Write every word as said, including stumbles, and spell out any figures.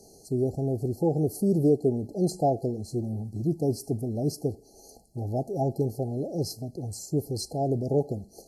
So jy gaan nou vir die volgende vier weke moet inskakel as jy nou op hierdie tydstip wil luister na wat elkeen van hulle is, wat ons soveel skade berokken.